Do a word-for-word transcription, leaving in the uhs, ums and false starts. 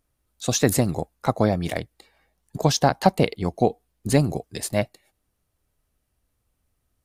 そして前後、過去や未来。こうした縦、横、前後ですね。